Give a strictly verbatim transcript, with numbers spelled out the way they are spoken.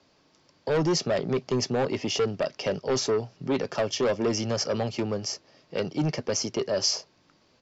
All this might make things more efficient but can also breed a culture of laziness among humans and incapacitate us.